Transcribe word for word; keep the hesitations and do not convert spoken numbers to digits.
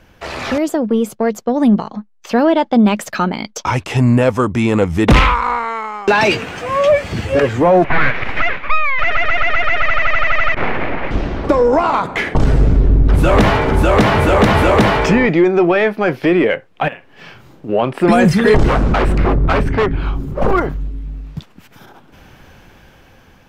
Here's a Wii Sports bowling ball. Throw it at the next comment. I can never be in a video. Like, there's rope. The Rock. The, the, the, the. Dude, you're in the way of my video. I want some ice cream. Ice cream. Ice cream.